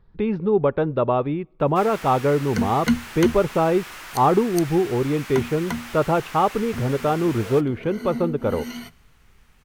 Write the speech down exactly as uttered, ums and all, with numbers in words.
ટીઝનું button દબાવી તમારા કાગળનું માપ, પેપર સાઇઝ, આડું ઊભું ઓરિએન્ટેશન તથા છાપની ઘનતાનું રિઝોલ્યુશન પસંદ કરો.